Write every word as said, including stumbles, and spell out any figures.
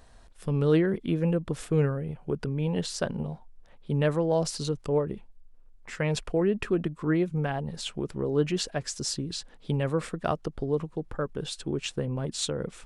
Familiar even to buffoonery with the meanest sentinel, he never lost his authority. Transported to a degree of madness with religious ecstasies, he never forgot the political purpose to which they might serve.